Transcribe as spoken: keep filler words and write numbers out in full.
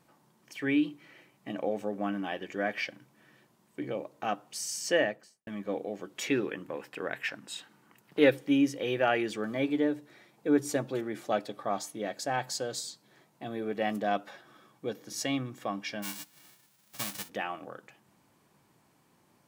three, and over one in either direction. If we go up six, then we go over two in both directions. If these a values were negative, it would simply reflect across the x-axis, and we would end up with the same function pointed downward.